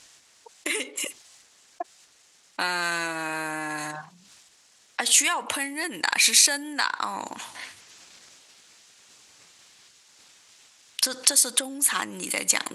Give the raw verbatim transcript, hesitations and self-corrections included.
嗯、呃，啊，需要烹饪的，是生的哦。这这是中餐你在讲